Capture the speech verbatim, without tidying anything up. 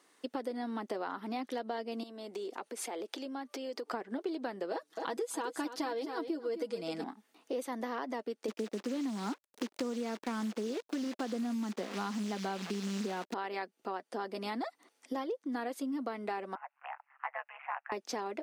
පදනම් මත වාහනයක් ලබා ගැනීමේදී අපි සැලකිලිමත් විය යුතු කරුණු පිළිබඳව අද සාකච්ඡාවෙන් අපි ඔබ වෙත ගෙන එනවා. ඒ සඳහා අපිත් එක්ක එකතු වෙනවා වික්ටෝරියා ප්‍රාන්තයේ කුලී පදනම් මත වාහන ලබා දීමේ ව්‍යාපාරයක් පවත්වාගෙන යන ලලිත් නරසිංහ බණ්ඩාර මහත්මයා. අද අපේ සාකච්ඡාවට